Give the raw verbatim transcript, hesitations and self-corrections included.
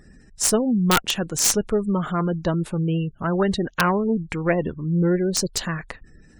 So much had the slipper of Muhammad done for me, I went in hourly dread of a murderous attack.